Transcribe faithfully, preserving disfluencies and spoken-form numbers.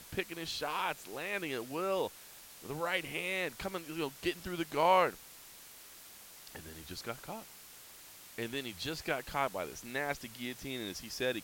picking his shots, landing at will. The right hand, coming, you know, getting through the guard. And then he just got caught. And then he just got caught by this nasty guillotine. And as he said, he